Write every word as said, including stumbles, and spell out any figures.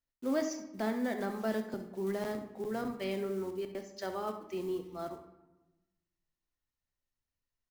ނުވެސް ދަންނަ ނަންބަރަކަށް ގުޅައިން ގުޅަން ބޭނުން ނުވިޔަސް ޖަވާބު ދިނީ މަރު